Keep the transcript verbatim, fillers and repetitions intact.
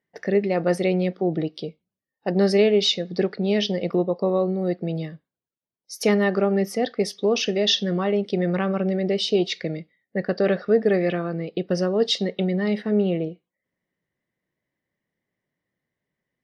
открыт для обозрения публики. Одно зрелище вдруг нежно и глубоко волнует меня. Стены огромной церкви сплошь увешаны маленькими мраморными дощечками, на которых выгравированы и позолочены имена и фамилии.